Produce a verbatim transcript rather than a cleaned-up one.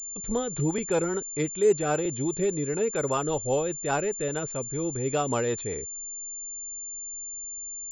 જૂથમાં ધ્રુવીકરણ એટલે જ્યારે જૂથે નિર્ણય કરવાનો હોય ત્યારે તેના સભ્યો ભેગા મળે છે.